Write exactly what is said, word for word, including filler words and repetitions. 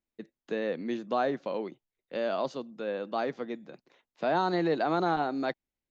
آه، مش ضعيفة قوي، آه، اقصد آه، ضعيفة جدا. فيعني للأمانة ما